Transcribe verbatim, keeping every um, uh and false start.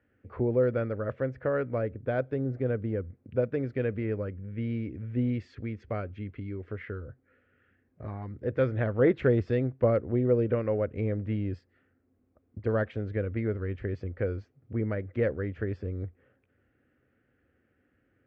cooler than the reference card, like that thing's gonna be a that thing's gonna be like the the sweet spot G P U for sure. Um, it doesn't have ray tracing, but we really don't know what A M D's direction is gonna be with ray tracing, because we might get ray tracing